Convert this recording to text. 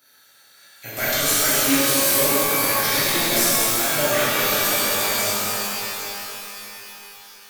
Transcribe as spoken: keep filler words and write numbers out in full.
Ein weiteres Beispiel ist die Förderung von Verständnis und Einbau der